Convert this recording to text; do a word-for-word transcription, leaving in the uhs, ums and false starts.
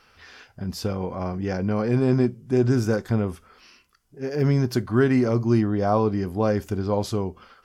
And so, um, yeah, no, and, and it, it is that kind of, I mean, it's a gritty, ugly reality of life that is also